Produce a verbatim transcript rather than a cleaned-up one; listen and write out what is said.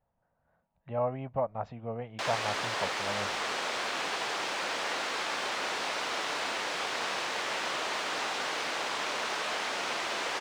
Leroy bought Nasi Goreng Ikan Masin for Florence.